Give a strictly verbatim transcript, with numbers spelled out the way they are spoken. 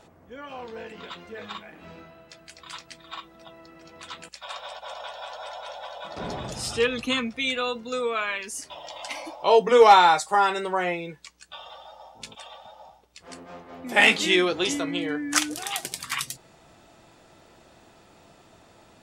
You're already a dead man. Still can't beat old Blue Eyes. Oh, Blue Eyes, crying in the rain. Thank you, at least I'm here.